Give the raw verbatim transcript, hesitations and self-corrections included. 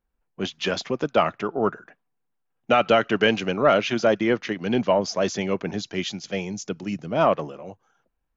was just what the doctor ordered. Not Doctor Benjamin Rush, whose idea of treatment involved slicing open his patient's veins to bleed them out a little,